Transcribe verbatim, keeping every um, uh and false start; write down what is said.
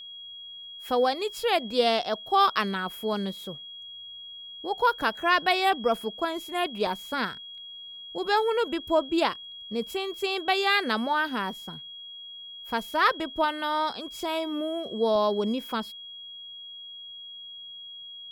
Fa w'ani kyerɛ deɛ ɛkɔ anafoɔ no so. Wokɔ kakra bɛyɛ borɔfo kwansini aduasa a, wobɛhunu bepɔ bi a ne tenten bɛyɛ anammɔn ahasa. Fa saa bepɔ no nkyɛn mu wɔ wo nifa so.